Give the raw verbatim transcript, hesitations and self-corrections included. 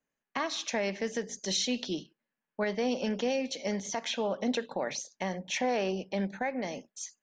Ashtray visits Dashiki, where they engage in sexual intercourse, and Tray impregnates.